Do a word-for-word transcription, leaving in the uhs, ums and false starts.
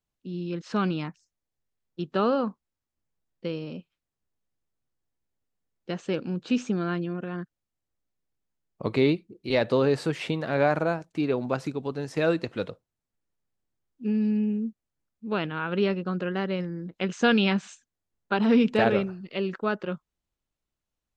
y el Sonias y todo, te, te hace muchísimo daño, Morgana. Ok, y a todo eso Shin agarra, tira un básico potenciado y te explotó. Mm, bueno, habría que controlar el, el Sonias para evitar Claro, el, el cuatro.